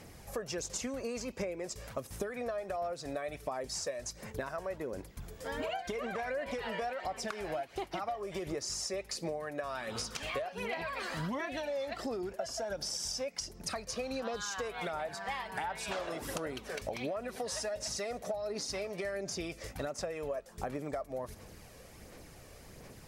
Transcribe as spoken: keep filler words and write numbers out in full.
for just two easy payments of thirty-nine dollars and ninety-five cents. Now, how am I doing? Getting better, getting better. I'll tell you what. How about we give you six more knives? Yeah. We're going to include a set of six titanium edge steak knives, absolutely free. A wonderful set, same quality, same guarantee. And I'll tell you what, I've even got more.